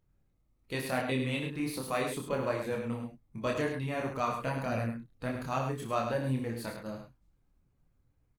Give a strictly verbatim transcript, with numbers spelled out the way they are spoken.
ਕਿ ਸਾਡੇ ਮਿਹਨਤੀ ਸਫ਼ਾਈ ਸੁਪਰਵਾਈਜ਼ਰ ਨੂੰ ਬਜਟ ਦੀਆਂ ਰੁਕਾਵਟਾਂ ਕਾਰਨ ਤਨਖਾਹ ਵਿੱਚ ਵਾਧਾ ਨਹੀਂ ਮਿਲ ਸਕਦਾ।